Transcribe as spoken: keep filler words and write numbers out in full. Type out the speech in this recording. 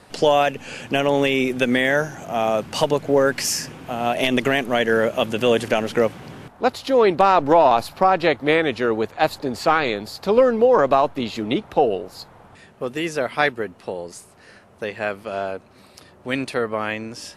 Applaud not only the mayor, uh, Public Works, uh, and the grant writer of the Village of Downers Grove. Let's join Bob Ross, project manager with Efston Science, to learn more about these unique poles. Well, these are hybrid poles. They have uh, wind turbines